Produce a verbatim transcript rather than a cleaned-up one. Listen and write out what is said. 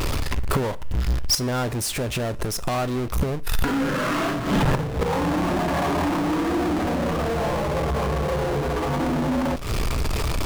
Cool. So now I can stretch out this audio clip.